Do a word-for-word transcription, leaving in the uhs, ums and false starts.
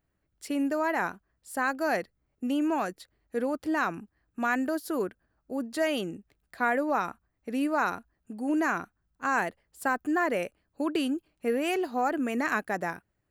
ᱪᱷᱤᱱᱫᱣᱟᱲᱟ, ᱥᱟᱜᱚᱨ, ᱱᱤᱢᱚᱪ, ᱨᱳᱛᱷᱞᱟᱢ, ᱢᱟᱱᱰᱥᱩᱨ, ᱩᱡᱡᱚᱭᱤᱱ, ᱠᱷᱟᱸᱰᱣᱟ, ᱨᱤᱣᱟ, ᱜᱩᱱᱟ ᱟᱨ ᱥᱟᱛᱱᱟ ᱨᱮ ᱦᱩᱰᱤᱧ ᱨᱮᱞ ᱦᱚᱨ ᱢᱮᱱᱟᱜ ᱟᱠᱟᱫᱟ ᱾